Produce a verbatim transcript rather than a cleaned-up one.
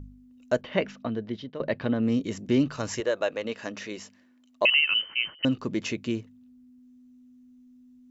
A tax on the digital economy is being considered by many countries. Could be tricky.